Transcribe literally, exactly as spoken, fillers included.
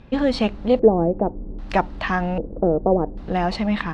นี่คือเช็คเรียบร้อยกับกับทางเอ่อประวัติแล้วใช่ไหมคะ